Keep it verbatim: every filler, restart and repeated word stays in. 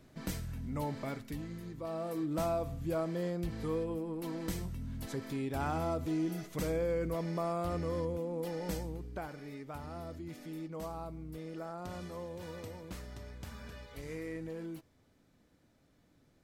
Non partiva l'avviamento, se tiravi il freno a mano, t'arrivavi fino a Milano e nel